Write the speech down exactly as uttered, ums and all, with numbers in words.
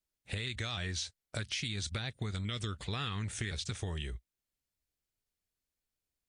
Hey guys, Achi is back with another clown fiesta for you.